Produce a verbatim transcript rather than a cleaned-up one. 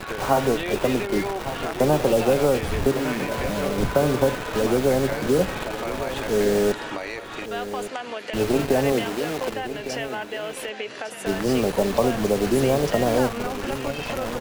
هقدر اكمل فيه. انا في الاجازه السنه اللي فاتت الاجازه يعني كبيره نزلت يعني نزلت كان طالب مدربين يعني فانا ايه